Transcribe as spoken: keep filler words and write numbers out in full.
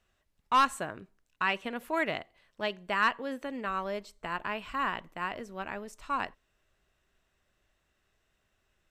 Awesome. I can afford it. Like, that was the knowledge that I had. That is what I was taught.